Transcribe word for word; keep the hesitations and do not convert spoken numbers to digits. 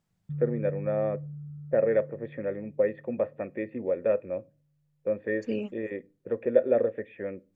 terminar una carrera profesional en un país con bastante desigualdad, ¿no? Entonces, Sí. eh, creo que la, la reflexión